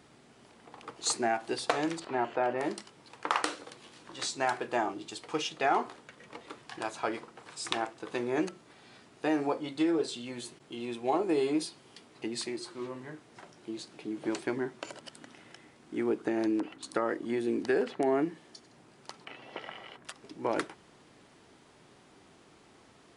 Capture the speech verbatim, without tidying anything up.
snap this in, snap that in, just snap it down. You just push it down, and that's how you snap the thing in. Then what you do is you use you use one of these. Can you see it screw them here? Can you, can you feel film here? You would then start using this one, but